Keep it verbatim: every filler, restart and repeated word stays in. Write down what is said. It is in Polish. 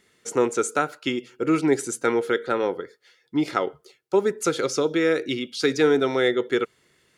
rosnące stawki różnych systemów reklamowych. Michał, powiedz coś o sobie i przejdziemy do mojego pierwszego